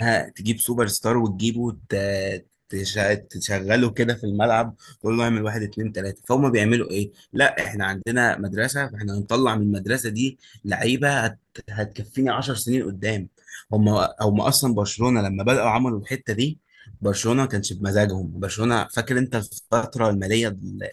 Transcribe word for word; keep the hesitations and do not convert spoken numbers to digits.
تجيب سوبر ستار وتجيبه وت- تش- تشغله كده في الملعب، تقول له اعمل واحد اتنين تلاته. فهم بيعملوا ايه؟ لا احنا عندنا مدرسه، فاحنا هنطلع من المدرسه دي لعيبه هت... هتكفيني عشر سنين قدام. هم هم اصلا برشلونه لما بداوا عملوا الحته دي، برشلونه ما كانش بمزاجهم. برشلونه فاكر انت الفتره الماليه